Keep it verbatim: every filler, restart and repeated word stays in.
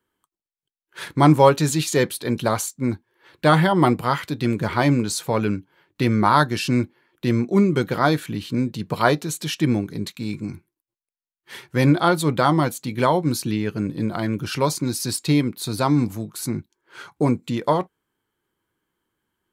Man wollte sich selbst entlasten, daher man brachte dem Geheimnisvollen, dem Magischen, dem Unbegreiflichen die breiteste Stimmung entgegen. Wenn also damals die Glaubenslehren in ein geschlossenes System zusammenwuchsen und die Ort